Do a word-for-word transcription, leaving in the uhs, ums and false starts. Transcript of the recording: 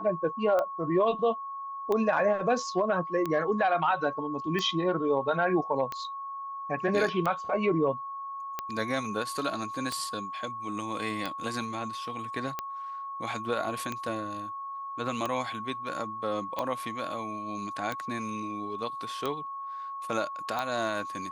انت فيها في الرياضه قول لي عليها بس، وانا هتلاقي يعني قول لي على ميعادها كمان، ما تقوليش ايه الرياضه، انا اجي وخلاص هتلاقيني يا- راشي معاك في اي رياضه. ده جامد ده اسطى. لا انا التنس بحبه، اللي هو ايه لازم بعد الشغل كده واحد بقى عارف انت، بدل ما اروح البيت بقى ب- بقرفي بقى ومتعكنن وضغط الشغل، فلا تعالى تنس.